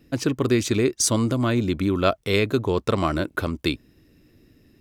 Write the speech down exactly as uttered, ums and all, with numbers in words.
ഹിമാചൽ പ്രദേശിലെ സ്വന്തമായി ലിപിയുള്ള ഏക ഗോത്രമാണ് ഖംതി.